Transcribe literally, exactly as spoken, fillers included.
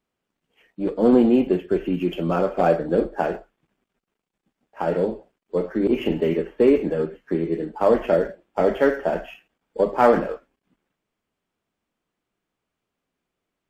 You only need this procedure to modify the note type, title, or creation date of saved notes created in PowerChart, PowerChart Touch, or PowerNote.